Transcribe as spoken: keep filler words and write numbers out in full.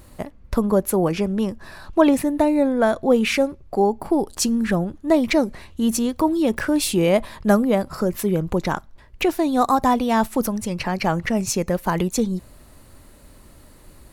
通过自我任命，莫里森担任了卫生、国库、金融、内政以及工业科学、能源和资源部长。这份由澳大利亚副总检察长撰写的法律建议